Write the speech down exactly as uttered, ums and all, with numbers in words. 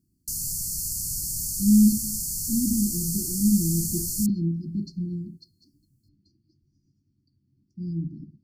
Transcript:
And either of the animals became a bit mute. Maybe.